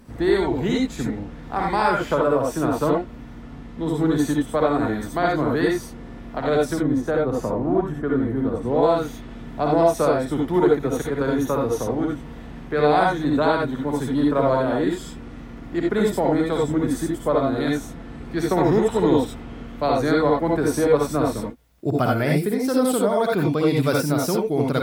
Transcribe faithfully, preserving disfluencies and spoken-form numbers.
ter o ritmo, a marcha da vacinação nos municípios paranaenses. Mais uma vez, agradecer o Ministério da Saúde pelo envio das doses, a nossa estrutura aqui da Secretaria de Estado da Saúde, pela agilidade de conseguir trabalhar isso, e principalmente aos municípios paranaenses que estão junto conosco, fazendo acontecer a vacinação. O Paraná é referência nacional na campanha de vacinação contra